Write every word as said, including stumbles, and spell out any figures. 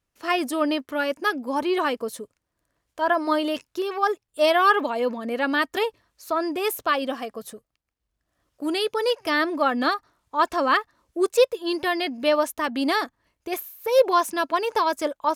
Wifi जोड्ने प्रयत्न गरिरहेको छु तर मैले केवल एरर भयो भनेर मात्रै सन्देश पाइरहेको छु। कुनै पनि काम गर्न अथवा उचित इन्टरनेट व्यवस्था बिना त्यसै बस्न पनि त अचेल